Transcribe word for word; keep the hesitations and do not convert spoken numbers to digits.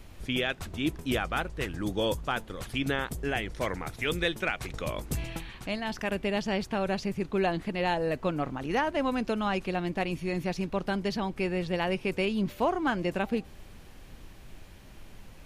Fiat, Jeep y Abarth en Lugo patrocina la información del tráfico. En las carreteras a esta hora se circula en general con normalidad. De momento no hay que lamentar incidencias importantes, aunque desde la D G T informan de tráfico